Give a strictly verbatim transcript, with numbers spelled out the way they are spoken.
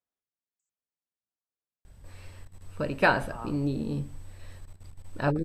fuori casa, quindi ha avuto